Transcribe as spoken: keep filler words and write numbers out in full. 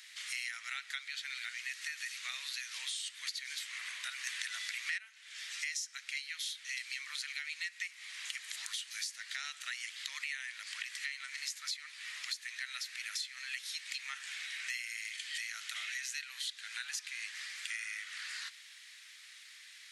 Eh, habrá cambios en el gabinete derivados de dos cuestiones fundamentalmente. La primera es aquellos eh, miembros del gabinete que por su destacada trayectoria en la política y en la administración pues tengan la aspiración legítima de, de a través de los canales que, que